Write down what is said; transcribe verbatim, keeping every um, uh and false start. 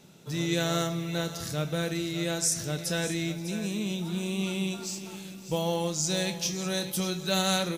دیم نت خبری از خطری نیست، با ذکر تو در